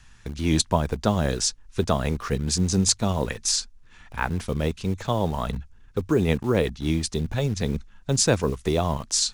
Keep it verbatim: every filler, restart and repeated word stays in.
and used by the dyers for dyeing crimsons and scarlets, and for making carmine, a brilliant red used in painting and several of the arts.